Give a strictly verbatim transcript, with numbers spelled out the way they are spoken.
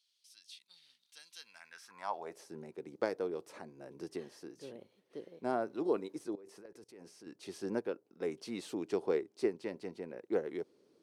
事情。真正难的是你要维持每个礼拜都有产能这件事情。对对。那如果你一直维持在这件事，其实那个累计数就会渐渐渐渐的越来越